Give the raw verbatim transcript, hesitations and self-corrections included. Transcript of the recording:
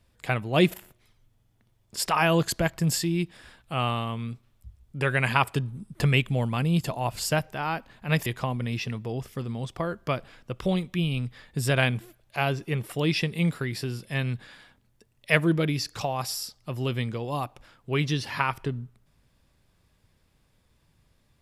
kind of lifestyle expectancy. Um, they're going to have to to make more money to offset that. And I think a combination of both for the most part. But the point being is that as inflation increases and everybody's costs of living go up, wages have to